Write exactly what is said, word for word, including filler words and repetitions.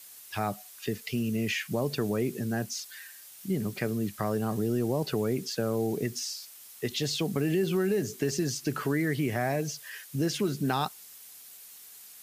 top fifteen-ish welterweight, and that's, you know, Kevin Lee's probably not really a welterweight, so it's it's just so, but it is what it is. This is the career he has. This was not